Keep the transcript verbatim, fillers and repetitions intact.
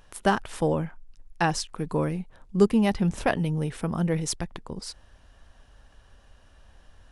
"What's that for?" asked Grigori, looking at him threateningly from under his spectacles.